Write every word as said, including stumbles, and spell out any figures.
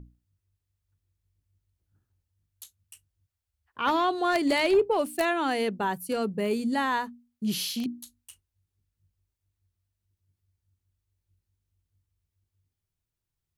Àwọn ọmọ ilẹ̀ Ígbò fẹ́ràn ẹ̀bà àti ọbẹ̀ ilá ìṣí.